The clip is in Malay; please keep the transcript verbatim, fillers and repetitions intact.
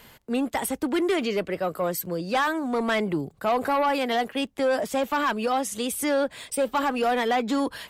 minta satu benda je daripada kawan-kawan semua, yang memandu. Kawan-kawan yang dalam kereta, saya faham you all selesa, saya faham you all nak laju,